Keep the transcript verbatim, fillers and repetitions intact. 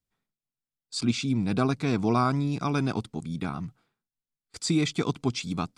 Slyším nedaleké volání, ale neodpovídám. Chci ještě odpočívat.